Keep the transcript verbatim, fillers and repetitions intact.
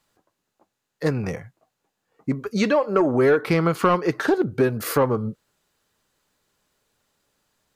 in there. You, you don't know where it came from. It could have been from a